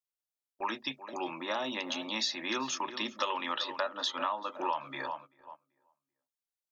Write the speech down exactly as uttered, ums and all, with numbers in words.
Polític colombià i enginyer civil sortit de la Universitat Nacional de Colòmbia.